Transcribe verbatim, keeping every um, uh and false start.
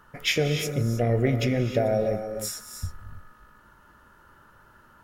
Actions in Norwegian dialects.